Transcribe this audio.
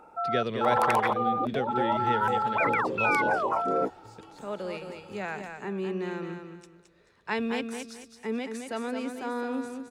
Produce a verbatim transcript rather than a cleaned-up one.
together on a record, and you don't really hear any kind of quality loss. Totally, yeah. I mean, um, I mixed, I mixed some of these songs